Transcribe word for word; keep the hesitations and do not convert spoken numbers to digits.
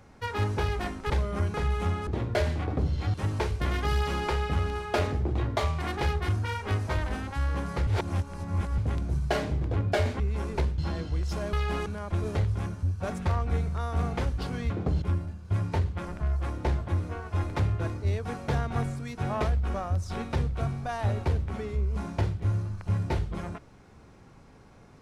She took a bite of me.